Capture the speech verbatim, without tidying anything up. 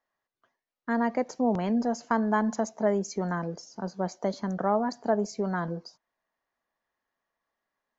En aquests moments es fan danses tradicionals, es vesteixen robes tradicionals.